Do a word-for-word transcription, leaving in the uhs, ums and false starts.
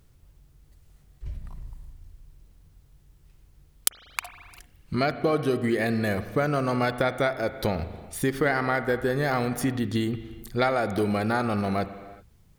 Mekpɔ dzogoe ene ƒe nɔnɔmetata etɔ̃ si ƒe amadede nye aŋutiɖiɖi la le dome na nɔnɔme